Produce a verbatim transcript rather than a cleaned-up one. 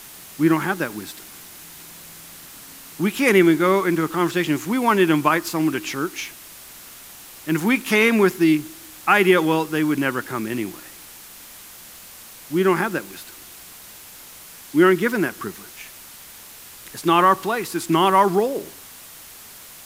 We don't have that wisdom. We can't even go into a conversation. If we wanted to invite someone to church, and if we came with the idea, well, they would never come anyway. We don't have that wisdom. We aren't given that privilege. It's not our place. It's not our role.